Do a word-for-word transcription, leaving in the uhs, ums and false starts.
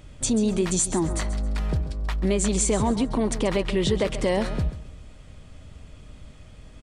timide et distante. Mais il s'est rendu compte qu'avec le jeu d'acteur,